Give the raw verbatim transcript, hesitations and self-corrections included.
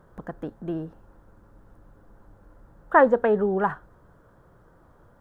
ปกติดีใครจะไปรู้ล่ะ